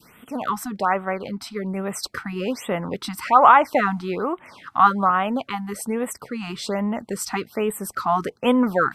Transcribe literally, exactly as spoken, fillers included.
You can also dive right into your newest creation, which is how I found you online. And this newest creation, this typeface is called Invert.